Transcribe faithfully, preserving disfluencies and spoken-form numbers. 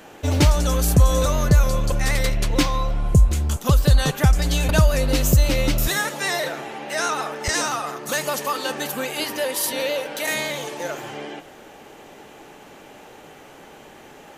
Bitch, we is the shit gang. Yeah.